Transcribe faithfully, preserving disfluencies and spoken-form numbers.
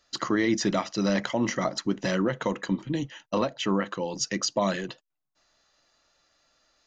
was created after their contract with their record company, Elektra Records, expired.